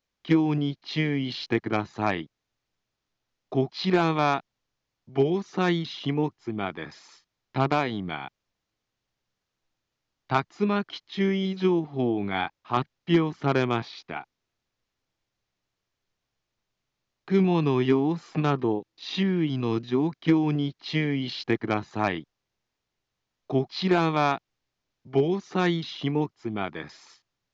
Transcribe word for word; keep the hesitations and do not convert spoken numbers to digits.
況に注意してください。こちらは防災下妻です。ただいま竜巻注意情報が発表されました。雲の様子など周囲の状況に注意してください。こちらは防災下妻です。